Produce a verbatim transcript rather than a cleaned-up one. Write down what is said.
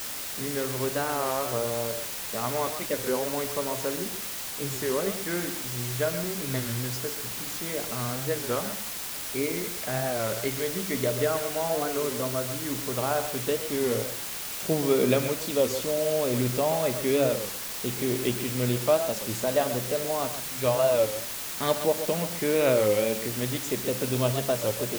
une œuvre d'art, euh, c'est vraiment un truc qu'elle fait vraiment une fois dans sa vie. Et c'est vrai que j'ai jamais, même ne serait-ce que touché à un Zelda. Et, euh, et je me dis qu'il y a bien un moment ou un autre dans ma vie où il faudra peut-être que euh, je trouve la motivation et le temps et que, euh, et que, et que je me les fasse, parce que ça a l'air d'être tellement genre, euh, important que, euh, que je me dis que c'est peut-être dommage de passer à côté.